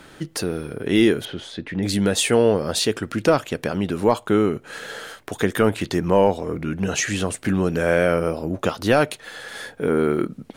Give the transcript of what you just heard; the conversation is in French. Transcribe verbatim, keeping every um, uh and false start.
Et c'est une exhumation un siècle plus tard qui a permis de voir que pour quelqu'un qui était mort d'une insuffisance pulmonaire ou cardiaque, euh,